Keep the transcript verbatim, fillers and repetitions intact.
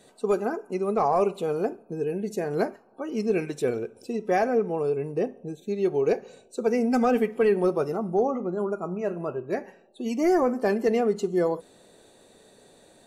So பார்த்தீங்கன்னா இது வந்து ஆறு சேனலு, இது ரெண்டு சேனலு, இப்போ இது ரெண்டு சேனல். ஸோ இது பேரல் மோனோ ரெண்டு, இது ஸ்டீரியோ போர்டு. ஸோ பார்த்தீங்கன்னா இந்த மாதிரி ஃபிட் பண்ணியிருக்கும்போது பார்த்தீங்கன்னா போர்டு பார்த்தீங்கன்னா உள்ள கம்மியாக இருக்க மாதிரி இருக்குது. ஸோ இதே வந்து தனித்தனியாக வச்சு